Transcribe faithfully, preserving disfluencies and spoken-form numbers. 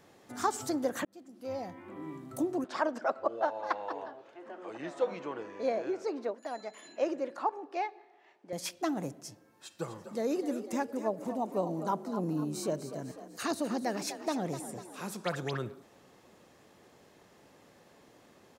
하숙생들 가르쳐줄 때 공부를 잘하더라고. 와, 일석이조네. 예, 일석이조. 그다가 이제 애기들이 커분께 이제 식당을 했지. 식당. 이제 애기들이 대학교 가고 고등학교 가고 납부금이 있어야 되잖아요. 하숙하다가 식당을 했어. 하숙 가지고는